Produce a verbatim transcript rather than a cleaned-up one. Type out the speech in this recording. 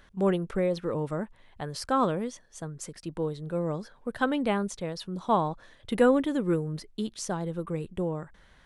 Morning prayers were over, and the scholars, some sixty boys and girls, were coming downstairs from the hall to go into the rooms each side of a great door.